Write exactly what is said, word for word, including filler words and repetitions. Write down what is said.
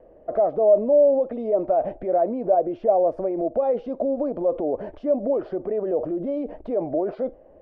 Каждого нового клиента пирамида обещала своему пайщику выплату. Чем больше привлек людей, тем больше...